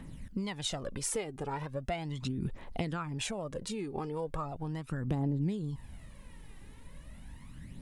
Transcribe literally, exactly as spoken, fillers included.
Never shall it be said that I have abandoned you, and I am sure that you, on your part, will never abandon me.